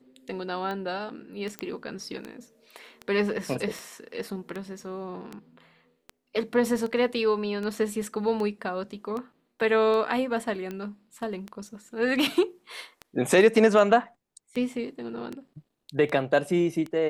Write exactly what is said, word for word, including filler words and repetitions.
Tengo una banda y escribo canciones. Pero es, es, Así. es, es un proceso... El proceso creativo mío, no sé si es como muy caótico, pero ahí va saliendo, salen cosas. ¿En serio tienes banda? Sí, sí, tengo una banda. De cantar sí, sí te,